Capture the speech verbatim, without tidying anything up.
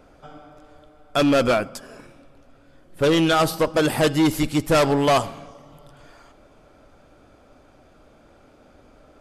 أما بعد، فإن أصدق الحديث كتاب الله،